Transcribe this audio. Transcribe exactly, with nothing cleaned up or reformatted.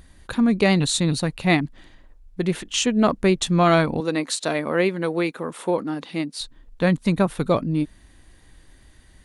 come again as soon as I can. But if it should not be tomorrow or the next day, or even a week or a fortnight hence, don't think I've forgotten you.